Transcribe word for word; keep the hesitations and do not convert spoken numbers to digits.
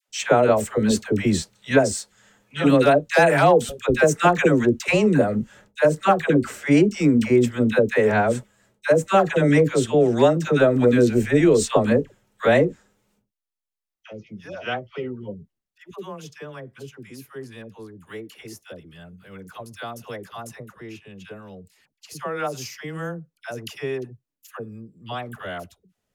Shout out from Mister Beast. Yes, you know, that, that helps, but that's not going to retain them. That's not going to create the engagement that they have. That's not going to make us all run to them when there's a video summit, right? That's exactly wrong. People don't understand, like, Mister Beast, for example, is a great case study, man. Like, when it comes down to, like, content creation in general. He started as a streamer, as a kid, for Minecraft.